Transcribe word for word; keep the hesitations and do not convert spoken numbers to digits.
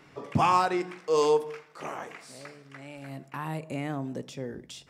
the body of Christ. Amen. I am the church.